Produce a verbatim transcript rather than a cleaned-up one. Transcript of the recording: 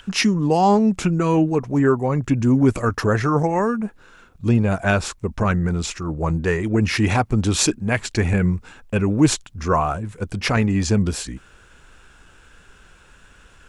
"Don't you long to know what we are going to do with our treasure hoard?" Lena asked the Prime Minister one day when she happened to sit next to him at a whist drive at the Chinese embassy.